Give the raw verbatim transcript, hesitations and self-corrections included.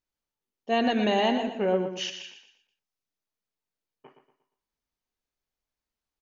Then a man approached.